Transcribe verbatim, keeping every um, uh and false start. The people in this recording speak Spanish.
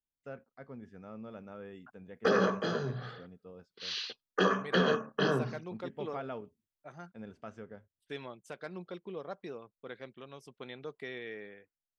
estar acondicionado, ¿no? La nave y tendría que tener esta ventilación y todo eso. Mira, sacando un, un cálculo... tipo Fallout. Ajá. En el espacio acá. Simón, sacando un cálculo rápido, por ejemplo, ¿no? Suponiendo que